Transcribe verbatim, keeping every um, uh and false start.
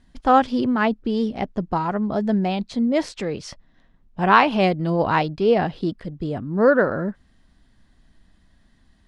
thought he might be at the bottom of the mansion mysteries, but I had no idea he could be a murderer.